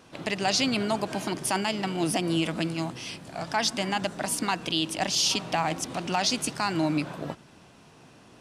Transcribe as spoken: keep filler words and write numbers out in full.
Предложений много по функциональному зонированию. Каждое надо просмотреть, рассчитать, подложить экономику.